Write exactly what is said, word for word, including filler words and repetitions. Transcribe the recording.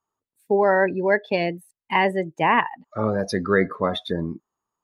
for your kids as a dad? Oh, that's a great question.